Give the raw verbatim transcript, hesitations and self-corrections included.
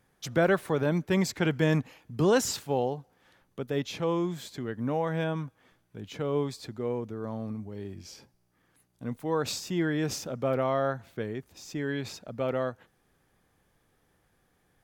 better for them. Things could have been blissful, but they chose to ignore him. They chose to go their own ways. And if we're serious about our faith, serious about our